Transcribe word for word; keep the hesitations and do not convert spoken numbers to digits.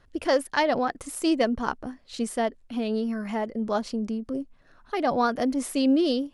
"Because I don't want to see them, Papa," she said, hanging her head and blushing deeply. "I don't want them to see me."